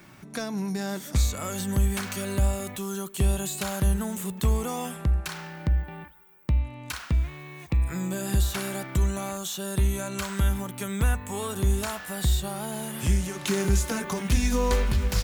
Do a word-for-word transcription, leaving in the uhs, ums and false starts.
cambiar. Sabes muy bien que al lado tuyo quiero estar en un futuro. Envejecer a tu lado sería lo mejor que me podría pasar. Y yo quiero estar contigo